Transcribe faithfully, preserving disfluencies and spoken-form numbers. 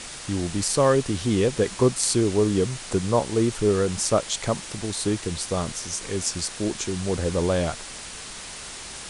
You will be sorry to hear that good Sir William did not leave her in such comfortable circumstances as his fortune would have allowed.